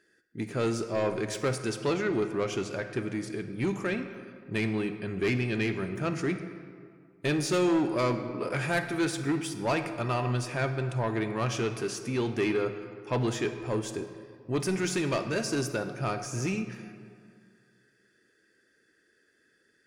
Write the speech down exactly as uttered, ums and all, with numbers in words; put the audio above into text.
Because of expressed displeasure with Russia's activities in Ukraine, namely invading a neighboring country. And so, uh, hacktivist groups like Anonymous have been targeting Russia to steal data, publish it, post it. What's interesting about this is that Cox Z